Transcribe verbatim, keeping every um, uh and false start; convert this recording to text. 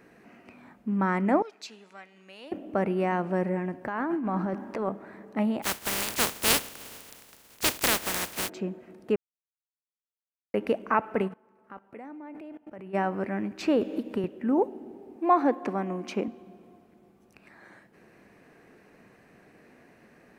मानव जीवन में पर्यावरण का महत्व अहीं आपणे जो चित्र पण आप्युं छे के के आपणे आपणा माटे पर्यावरण छे ए केटलुं महत्वनुं छे।